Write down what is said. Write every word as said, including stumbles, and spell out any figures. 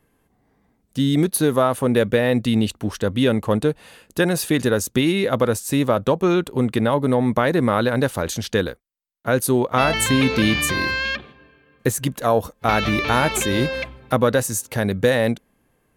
Die Mütze war von der Band, die nicht buchstabieren konnte, denn es fehlte das B, aber das C war doppelt und genau genommen beide Male an der falschen Stelle. Also A C D C. Es gibt auch A D A C, aber das ist keine Band